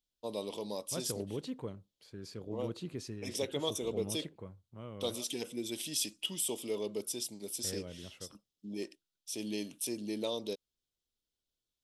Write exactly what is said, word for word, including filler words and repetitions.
dans le Ouais, c'est romantisme. robotique, quoi. C'est c'est Ouais, robotique et c'est c'est tout exactement, c'est sauf robotique. romantique, quoi. Ouais, ouais, ouais. Tandis que la philosophie, c'est tout sauf le robotisme, là. Tu sais, Et c'est ouais, bien sûr. c'est les- c'est les- tu sais, l'élan